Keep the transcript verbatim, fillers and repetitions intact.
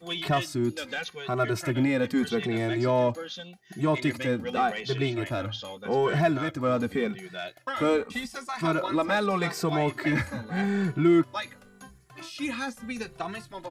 kass ut. Han hade stagnerat utvecklingen. Jag, jag tyckte, nej, det blir inget här. Och helvete vad jag hade fel. För, för Lamello liksom och Luke... She has to be the dumbest motherfucker.